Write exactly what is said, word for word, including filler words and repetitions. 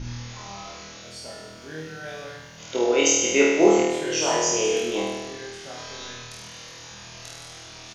Let's start with rear derailleur. То есть тебе пофиг, что еще антиаритмия?